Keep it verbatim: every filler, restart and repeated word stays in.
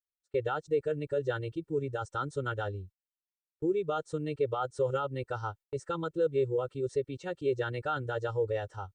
के दाज देकर निकल जाने की पूरी दास्तान सुना डाली। पूरी बात सुनने के बाद सोहराब ने कहा, इसका मतलब ये हुआ कि उसे पीछा किए जाने का अंदाजा हो गया था।